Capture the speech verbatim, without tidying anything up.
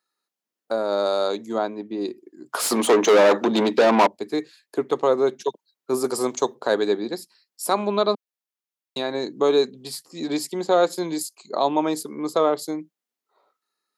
e, güvenli bir kısım sonuç olarak bu limitleme muhabbeti. Kripto parada çok hızlı kazanıp çok kaybedebiliriz. Sen bunlardan yani böyle risk, riski mi seversin, risk almamayı mı seversin?